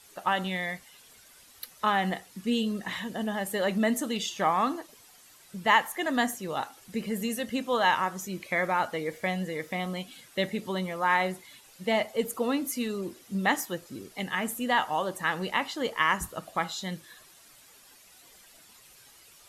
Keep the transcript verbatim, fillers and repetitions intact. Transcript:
on your, on being, I don't know how to say it, like mentally strong, that's going to mess you up, because these are people that obviously you care about. They're your friends, they're your family, they're people in your lives that it's going to mess with you. And I see that all the time. We actually asked a question